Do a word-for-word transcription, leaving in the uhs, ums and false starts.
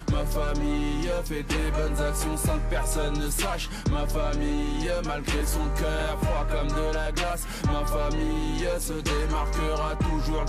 Ma famille fait des bonnes actions sans que personne ne sache. Ma famille, malgré son cœur froid comme de la glace, ma famille se démarquera toujours